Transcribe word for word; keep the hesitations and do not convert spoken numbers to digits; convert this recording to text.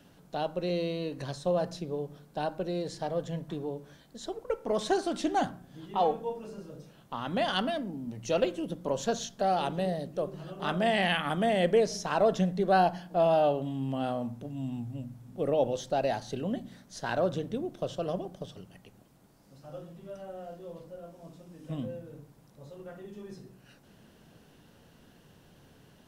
तापरे घास बाछिबो तापरे सार झेंटिबो सब गोटे प्रोसेस अछि ना आमे आमे चलैछु प्रोसेसटा आमे तो आमे आमे एबे सार झेंटिबा रो अवस्था रे आसिलुनी सार झेंटिबो फसल हबो फसल काटिबो सार झेंटिबा जो अवस्था रे आपण अछन फसल काटिबो चौबीस